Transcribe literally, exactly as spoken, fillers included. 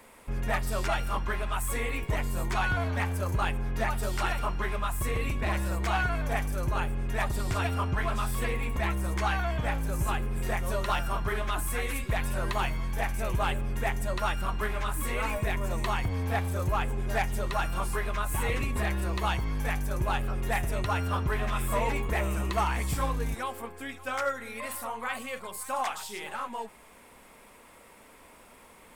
Back to life, I'm bringing my city back to life, back to life, back to life, I'm bringing my city back to life, back to life, back to life, I'm bringing my city back to life, back to life, back to life, I'm bringing my city back to life, back to life, back to life, I'm bringing my city back to life, back to life, back to life, I'm bringing my city back to life, back to life, back to life, I'm bringing my city back to life. Control Leon from three thirty, this song right here gon' start shit. I'm a